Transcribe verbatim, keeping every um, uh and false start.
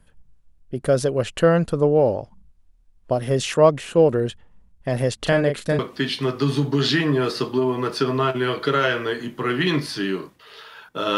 because it was turned to the wall, but his shrugged shoulders and his ten extended... Фактично до зубожіння, особливо національної окраїни і провінцію,